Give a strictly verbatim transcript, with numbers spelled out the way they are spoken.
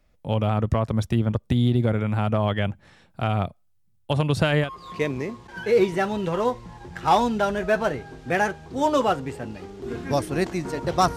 och det här du pratade med Steven då tidigare den här dagen. Uh, och som du säger... Kemni? Ei যেমন ধরো খাওন দাওনের ব্যাপারে বেড়ার কোনো বাজ বিচার নাই। বছরে তিন চারটে বাজ